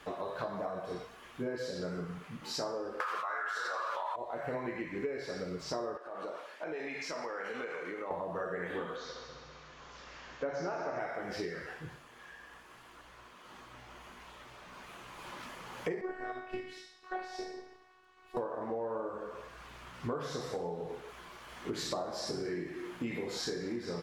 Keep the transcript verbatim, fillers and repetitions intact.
I'll come down to this, and then the seller, the buyer says, oh, I can only give you this, and then the seller comes up, and they meet somewhere in the middle. You know how bargaining works. That's not what happens here. Abraham keeps pressing for a more merciful response to the evil cities of